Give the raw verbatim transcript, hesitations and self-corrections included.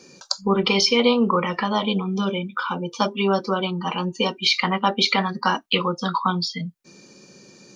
Burgesiaren gorakadaren ondoren, jabetza pribatuaren garrantzia pixkanaka-pixkanaka igotzen joan zen.